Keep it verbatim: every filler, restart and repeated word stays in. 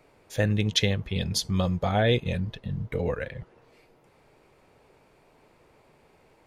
Defending champions Mumbai and Indore.